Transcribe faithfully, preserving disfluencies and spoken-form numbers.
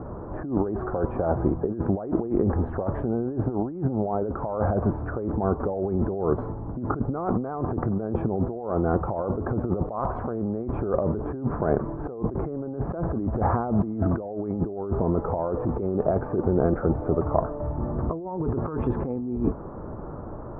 two race car chassis. It is lightweight in construction, and it is the reason why the car has its trademark gull-wing doors. You could not mount a conventional door on that car because of the box frame nature of the tube frame, so it became a necessity to have these gull-wing doors on the car to gain exit and entrance to the car. Along with the purchase came the